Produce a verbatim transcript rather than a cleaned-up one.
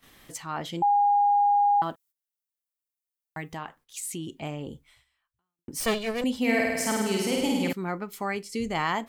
Sabotage and dot c a. So you're going to hear some music in here from her. Before I do that,